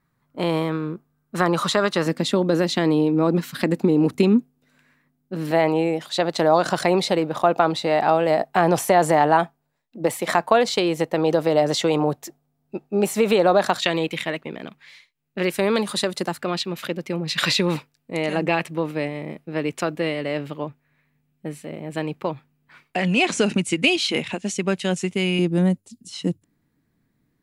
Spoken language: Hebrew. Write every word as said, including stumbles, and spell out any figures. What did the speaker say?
ואני חושבת שזה קשור בזה שאני מאוד מפחדת מעימותים, ואני חושבת שלאורך החיים שלי, בכל פעם שהנושא הזה עלה, בשיחה כלשהי, זה תמיד הוביל לאיזשהו עימות מסביבי, לא בהכרח שאני הייתי חלק ממנו. ולפעמים אני חושבת שדווקא מה שמפחיד אותי הוא מה שחשוב, לגעת בו ולצעוד לעברו. אז, אז אני פה. אני אחשוף מצידי, שאחת הסיבות שרציתי באמת,